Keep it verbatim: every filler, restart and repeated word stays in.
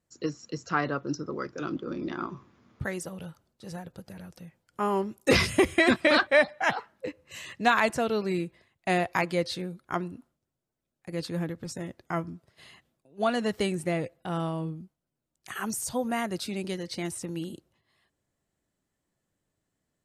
is is tied up into the work that I'm doing now. Praise Oda. Just had to put that out there. Um, no, I totally, uh, I get you. I'm, I get you one hundred percent. Um, one of the things that um, I'm so mad that you didn't get a chance to meet